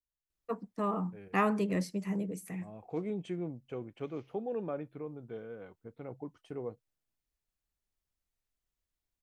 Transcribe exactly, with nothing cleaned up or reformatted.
부터 예. 라운딩 열심히 다니고 있어요. 아, 거긴 지금 저기 저도 소문은 많이 들었는데 베트남 골프 치러 가